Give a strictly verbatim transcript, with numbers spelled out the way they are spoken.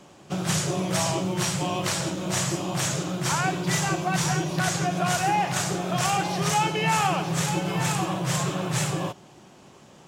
هر کی نفسم شب بذاره تا آشورا میاد.